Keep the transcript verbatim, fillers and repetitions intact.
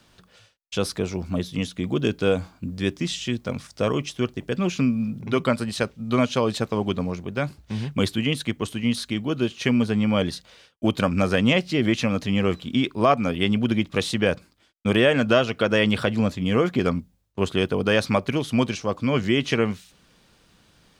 сейчас скажу, мои студенческие годы, это две тысячи второй, две тысячи четвёртый, две тысячи пятый, ну, в общем, до конца десятого, до начала две тысячи десятого года, может быть, да? Угу. Мои студенческие, постстуденческие годы, чем мы занимались? Утром на занятия, вечером на тренировки. И ладно, я не буду говорить про себя, но реально даже, когда я не ходил на тренировки, там, после этого, да, я смотрел, смотришь в окно вечером,